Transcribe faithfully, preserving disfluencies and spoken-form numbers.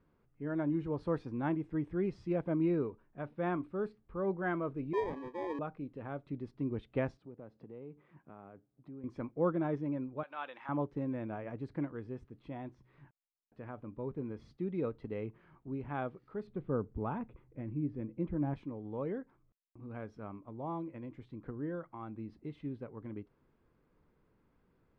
Here on Unusual Sources ninety-three point three C F M U F M, first program of the year, and we're very lucky to have two distinguished guests with us today, uh, doing some organizing and whatnot in Hamilton, and I, I just couldn't resist the chance to have them both in the studio today. We have Christopher Black, and he's an international lawyer who has um, a long and interesting career on these issues that we're going to be